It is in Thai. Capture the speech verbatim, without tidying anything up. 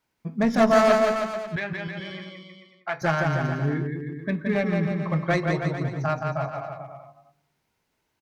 ไม่ทราบว่าเรื่องนี้อาจารย์หรือเพื่อนๆคนใกล้ตัวทราบหรือเปล่า